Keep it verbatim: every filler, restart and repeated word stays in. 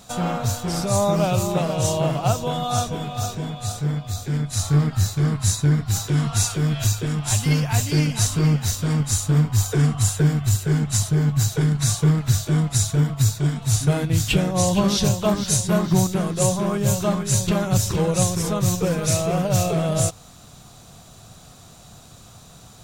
صار الله أبو أبو علي علي منی که عاشقم نگو نلایقم که از خراسان برم